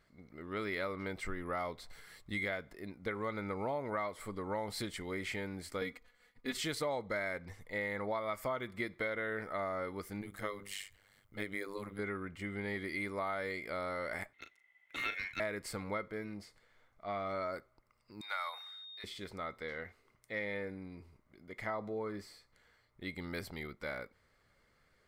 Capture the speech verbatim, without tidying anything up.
really elementary routes. You got they're running the wrong routes for the wrong situations. Like, it's just all bad. And while I thought it'd get better uh, with a new coach, maybe a little bit of rejuvenated Eli, uh, added some weapons, uh, no, it's just not there. And the Cowboys, you can miss me with that.